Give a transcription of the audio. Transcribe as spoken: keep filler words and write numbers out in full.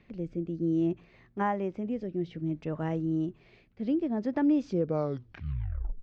Listen to yin. I listen to the young sugar. The ring can answer them.